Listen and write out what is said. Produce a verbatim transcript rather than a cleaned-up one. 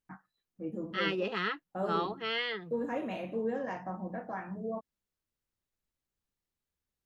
Thì thường, thường à vậy hả? Ừ, ngộ ha. Tôi thấy mẹ tôi là toàn hồi đó toàn mua